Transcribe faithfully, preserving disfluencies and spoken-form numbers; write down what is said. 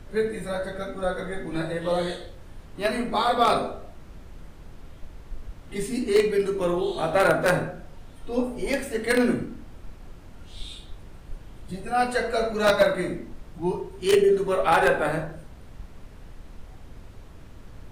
फिर तीसरा चक्कर पूरा करके पुनः ए पर आ गया। यानी बार बार किसी एक बिंदु पर वो आता रहता है। तो एक सेकंड में जितना चक्कर पूरा करके वो ए बिंदु पर आ जाता है,